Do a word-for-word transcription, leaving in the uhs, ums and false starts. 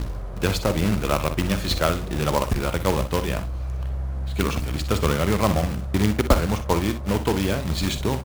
Ya está bien de la rapiña fiscal y de la voracidad recaudatoria. Es que los socialistas de Olegario Ramón quieren que paguemos por ir una autovía, insisto,